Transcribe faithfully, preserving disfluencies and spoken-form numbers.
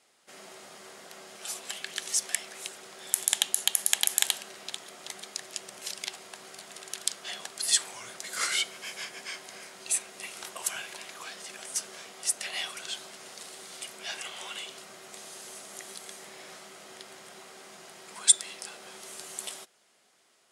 Yes, baby. I hope this works because listen, over the quality, it's ten euros. We have no money.